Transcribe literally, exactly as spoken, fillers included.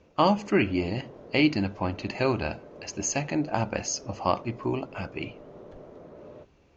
After a year, Aidan appointed Hilda as the second abbess of Hartlepool Abbey.